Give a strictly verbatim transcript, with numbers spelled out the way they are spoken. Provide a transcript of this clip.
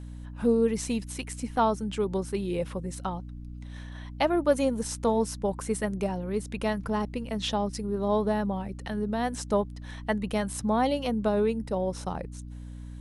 who received sixty thousand rubles a year for this art. Everybody in the stalls, boxes and galleries began clapping and shouting with all their might, and the man stopped and began smiling and bowing to all sides.